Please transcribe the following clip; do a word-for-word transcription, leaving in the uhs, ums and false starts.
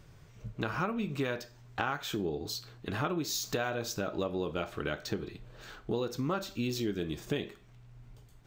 Now, how do we get actuals and how do we status that level of effort activity? Well, it's much easier than you think.